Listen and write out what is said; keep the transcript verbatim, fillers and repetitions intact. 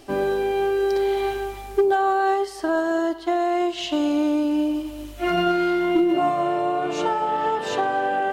Najsvätejší